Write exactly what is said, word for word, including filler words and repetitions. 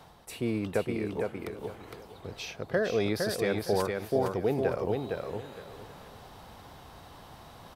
T W, which apparently used to stand for for the window.